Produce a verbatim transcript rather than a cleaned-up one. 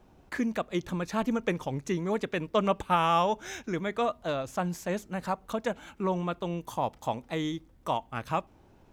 ขึ้นกับไอ้ธรรมชาติที่มันเป็นของจริงไม่ว่าจะเป็นต้นมะพร้าวหรือไม่ก็เอ่อซันเซ็ตนะครับเขาจะลงมาตรงขอบของไอ้เกาะอะครับ